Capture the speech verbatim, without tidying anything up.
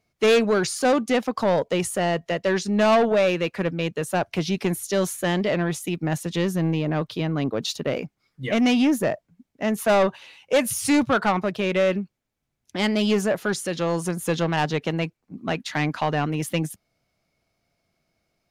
they were so difficult, they said, that there's no way they could have made this up, because you can still send and receive messages in the Enochian language today. Yep. And they use it. And so it's super complicated, and they use it for sigils and sigil magic, and they like try and call down these things.